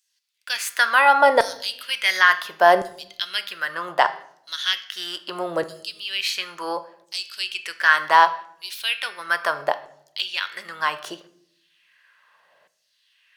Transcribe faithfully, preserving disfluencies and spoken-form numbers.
Customer ꯑꯃꯅ ꯑꯩꯈꯣꯏꯗ ꯂꯥꯛꯈꯤꯕ ꯅꯨꯃꯤꯠ ꯑꯃꯒꯤ ꯃꯅꯨꯡꯗ ꯃꯍꯥꯛꯀꯤ ꯏꯃꯨꯡ ꯃꯅꯨꯡꯒꯤ ꯃꯤꯑꯣꯏꯁꯤꯡꯕꯨ ꯑꯩꯈꯣꯏꯒꯤ ꯗꯨꯀꯥꯟꯗ ꯔꯤꯐꯔ ꯇꯧꯕ ꯃꯇꯝꯗ ꯑꯩ ꯌꯥꯝꯅ ꯅꯨꯡꯉꯥꯏꯈꯤ꯫